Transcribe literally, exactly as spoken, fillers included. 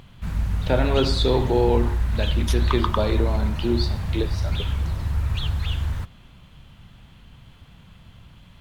Taran was so bored that he took his biro and drew some glyphs on the floor.